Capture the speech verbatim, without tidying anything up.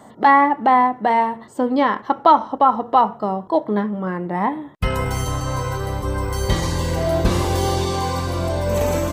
ba ba ba sonya hapa hapa hapa có cục nàng màn đá